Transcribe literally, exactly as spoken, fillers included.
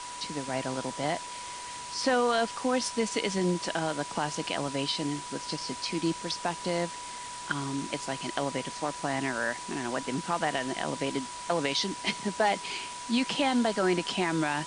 to the right a little bit. So of course this isn't uh, the classic elevation with just a two D perspective. Um, it's like an elevated floor plan, or I don't know what they even call that, an elevated elevation. But you can, by going to camera,